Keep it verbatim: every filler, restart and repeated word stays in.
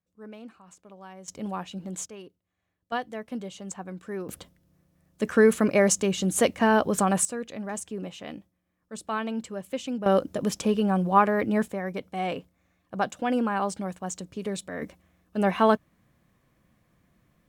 remain hospitalized in Washington State, but their conditions have improved. The crew from Air Station Sitka was on a search and rescue mission, responding to a fishing boat that was taking on water near Farragut Bay, about twenty miles northwest of Petersburg, when their helicopter